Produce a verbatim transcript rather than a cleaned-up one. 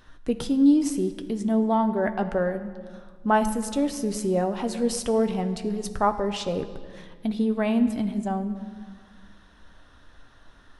The king you seek is no longer a bird. My sister Susio has restored him to his proper shape, and he reigns in his own